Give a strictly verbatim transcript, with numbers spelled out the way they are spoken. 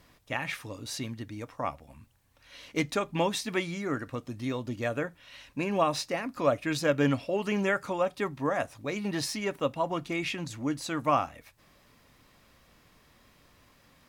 Cash flow seemed to be a problem. It took most of a year to put the deal together. Meanwhile, stamp collectors have been holding their collective breath, waiting to see if the publications would survive.